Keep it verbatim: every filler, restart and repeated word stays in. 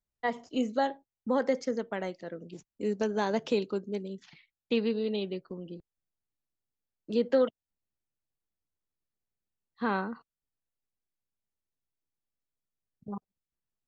इस बार बहुत अच्छे से पढ़ाई करूंगी। इस बार ज्यादा खेल कूद में नहीं, टीवी भी नहीं देखूंगी। ये तो। हाँ।